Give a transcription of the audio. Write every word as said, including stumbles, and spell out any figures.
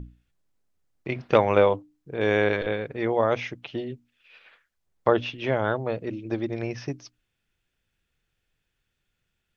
Então, Léo, é, eu acho que porte de arma, ele não deveria nem ser. dis-